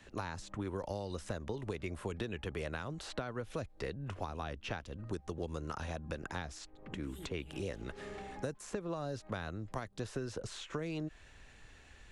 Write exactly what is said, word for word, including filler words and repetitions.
Last we were all assembled waiting for dinner to be announced, I reflected, while I chatted with the woman I had been asked to take in, that civilized man practices a strange